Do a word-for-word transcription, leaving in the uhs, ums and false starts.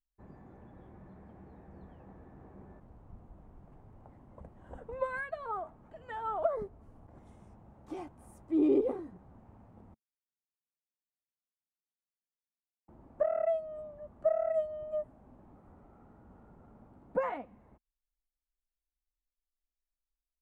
Myrtle! No! Get speed! Bring! Bring! Bang!